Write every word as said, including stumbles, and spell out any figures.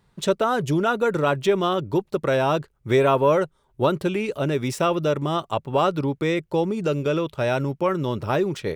છતાં જૂનાગઢ રાજ્યમાં ગુપ્તપ્રયાગ, વેરાવળ, વંથલી અને વિસાવદરમાં અપવાદરૂપે કોમી દંગલો થયાનું પણ નોંધાયું છે.